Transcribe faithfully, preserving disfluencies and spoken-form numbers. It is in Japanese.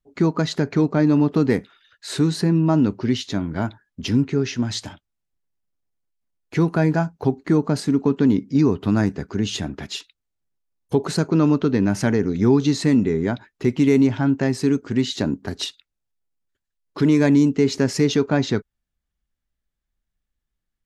教化した教会の下で数千万のクリスチャンが殉教しました。教会が国教化することに異を唱えたクリスチャンたち、国策の下でなされる幼児洗礼や適齢に反対するクリスチャンたち、国が認定した聖書解釈